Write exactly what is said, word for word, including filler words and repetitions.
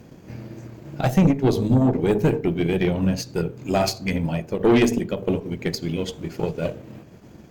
I think it was more weather, to be very honest. The last game, I thought, obviously a couple of wickets we lost before that.